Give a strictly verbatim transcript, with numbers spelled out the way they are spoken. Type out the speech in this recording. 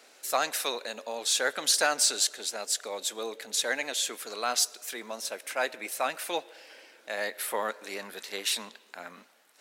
thankful in all circumstances, because that's God's will concerning us. So for the last three months I've tried to be thankful uh, for the invitation um,